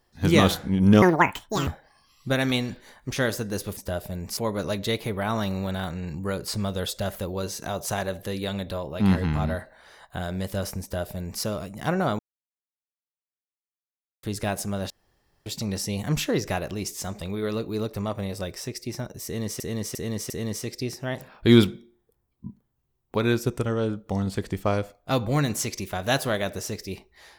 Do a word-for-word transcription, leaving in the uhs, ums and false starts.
His yeah. most known work. Yeah. But I mean, I'm sure I've said this before, and before, but like J K Rowling went out and wrote some other stuff that was outside of the young adult, like mm-hmm. Harry Potter uh, mythos and stuff. And so I don't know if he's got some other stuff. Interesting to see. I'm sure he's got at least something. We were look we looked him up and he was like sixty in his in his in his in his sixties, right? He was. What is it that I read? Born in sixty-five. Oh, born in sixty-five. That's where I got the sixty.